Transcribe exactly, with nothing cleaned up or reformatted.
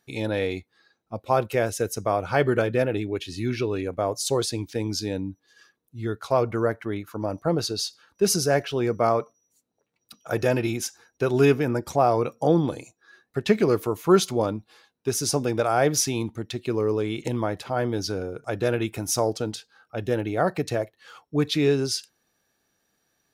in a, a podcast that's about hybrid identity, which is usually about sourcing things in your cloud directory from on-premises. This is actually about identities that live in the cloud only. Particular for first one, this is something that I've seen particularly in my time as an identity consultant, identity architect, which is